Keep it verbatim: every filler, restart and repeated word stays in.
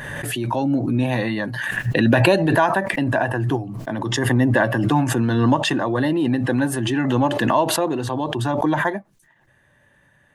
في قومه نهائيا. الباكات بتاعتك انت قتلتهم، انا كنت شايف ان انت قتلتهم في الماتش الاولاني، ان انت منزل جيرارد مارتن اه بسبب الاصابات وبسبب كل حاجه،